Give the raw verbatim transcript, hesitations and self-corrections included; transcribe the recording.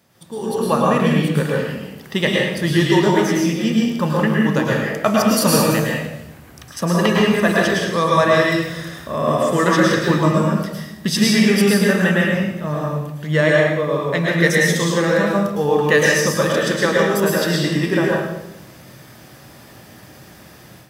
उसको उसको बाद में रिलीव कर रहे हैं, ठीक है। तो ये तो होगा बेसिकली कंपोनेंट होता क्या है। अब इसको समझते हैं। समझने के लिए फाइल का हमारे फोल्डर स्ट्रक्चर खोल दूंगा। पिछली वीडियोस के अंदर मैंने रिएक्ट एंगल कैसे इंस्टॉल करा था और कैसे इसका फाइल स्ट्रक्चर क्या होता है वो सारी चीजें लिख लिख रहा था।